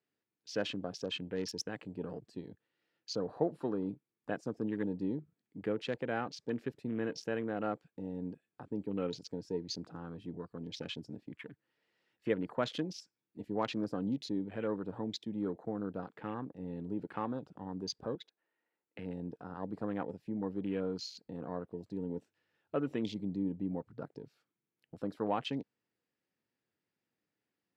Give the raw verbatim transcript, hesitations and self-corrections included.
session-by-session basis, that can get old too. So hopefully that's something you're going to do. Go check it out. Spend fifteen minutes setting that up, and I think you'll notice it's going to save you some time as you work on your sessions in the future. If you have any questions, if you're watching this on YouTube, head over to home studio corner dot com and leave a comment on this post. And uh, I'll be coming out with a few more videos and articles dealing with other things you can do to be more productive. Well, thanks for watching.